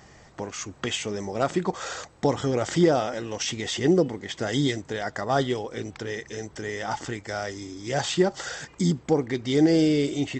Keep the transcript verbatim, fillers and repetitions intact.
por su peso demográfico, por geografía lo sigue siendo, porque está ahí entre a caballo entre, entre África y Asia, y porque tiene